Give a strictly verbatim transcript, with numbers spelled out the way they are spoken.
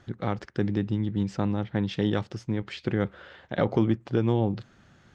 Artık tabii dediğin gibi insanlar hani şey yaftasını yapıştırıyor. E, okul bitti de ne oldu?